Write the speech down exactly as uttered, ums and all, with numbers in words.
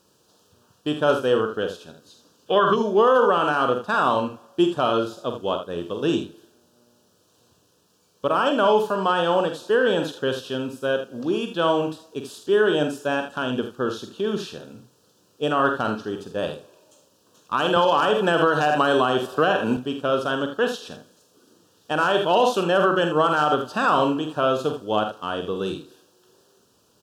because they were Christians, or who were run out of town because of what they believe. But I know from my own experience, Christians, that we don't experience that kind of persecution in our country today. I know I've never had my life threatened because I'm a Christian. And I've also never been run out of town because of what I believe.